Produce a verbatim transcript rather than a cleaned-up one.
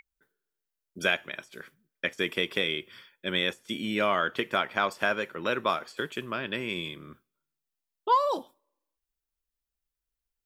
Zachmaster, X A K K M A S T E R, TikTok, House Havoc, or Letterboxd. Search in my name. Oh!